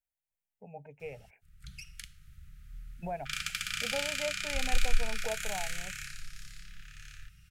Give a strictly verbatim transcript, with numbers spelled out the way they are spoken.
como que queda. Bueno, entonces ya estudié merca, fueron cuatro años.